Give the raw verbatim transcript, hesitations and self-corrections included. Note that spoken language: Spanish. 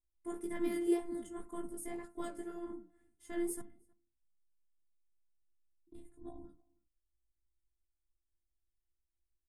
Porque también el día es mucho más corto, o sea, a las cuatro yo no hice. Es como